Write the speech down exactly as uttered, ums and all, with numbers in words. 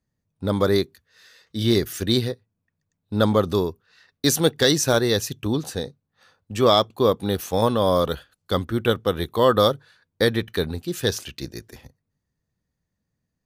Number ایک، یہ free ہے۔ نمبر دو، اس میں کئی سارے ایسے ٹولز ہیں جو آپ کو اپنے فون اور کمپیوٹر پر ریکارڈ اور ایڈٹ کرنے کی فیسلٹی دیتے ہیں۔